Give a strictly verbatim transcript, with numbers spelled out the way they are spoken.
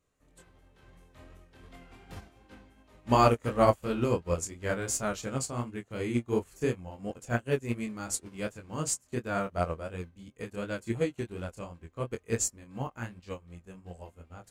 مارک رافالو، بازیگر سرشناس آمریکایی، گفته ما معتقدیم این مسئولیت ماست که در برابر بی‌عدالتی هایی که دولت آمریکا به اسم ما انجام میده مقاومت